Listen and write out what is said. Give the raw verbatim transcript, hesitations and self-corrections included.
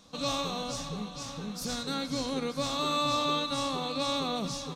آقا سنه قربان آقا